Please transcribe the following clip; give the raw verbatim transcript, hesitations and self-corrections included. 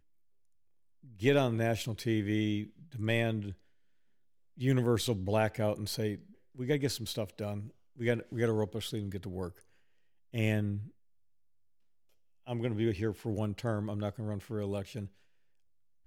get on national T V, demand universal blackout, and say, we got to get some stuff done. We got we got to roll up our sleeve and get to work. And I'm going to be here for one term. I'm not going to run for re-election.